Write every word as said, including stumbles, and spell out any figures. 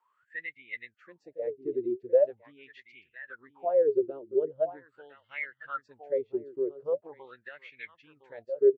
affinity and intrinsic activity to that of D H T, but requires about one hundred fold higher concentrations for a comparable induction of gene transcription.